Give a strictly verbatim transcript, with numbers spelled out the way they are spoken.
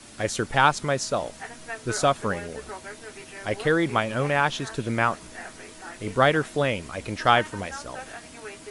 I surpassed myself, the suffering one. I carried my own ashes to the mountain. A brighter flame I contrived for myself.